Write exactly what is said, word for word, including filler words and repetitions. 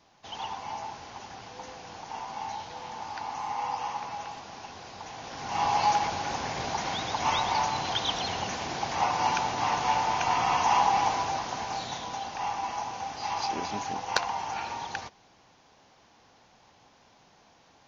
See you soon.